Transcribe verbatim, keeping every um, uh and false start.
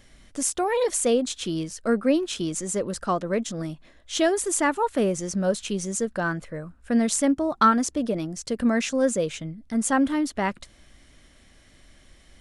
The story of sage cheese, or green cheese as it was called originally, shows the several phases most cheeses have gone through, from their simple, honest beginnings to commercialization, and sometimes back to